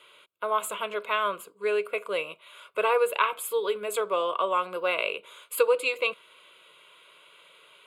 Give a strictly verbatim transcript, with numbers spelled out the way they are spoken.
I lost one hundred pounds really quickly, but I was absolutely miserable along the way. So what do you think?